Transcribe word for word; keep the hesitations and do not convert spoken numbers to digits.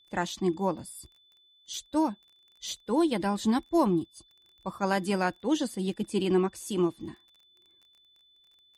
страшный голос. «Что? Что я должна помнить?» Похолодела от ужаса Екатерина Максимовна.